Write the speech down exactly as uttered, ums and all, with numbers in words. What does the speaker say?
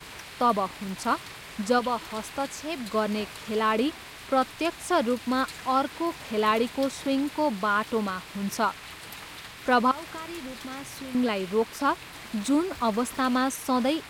तब हुन्छ जब हस्तक्षेप गर्ने खेलाडी प्रत्यक्ष रूपमा अर्को खेलाडीको स्विङको बाटोमा हुन्छ, प्रभावकारी रूपमा स्विङलाई रोक्छ, जुन अवस्थामा सधैँ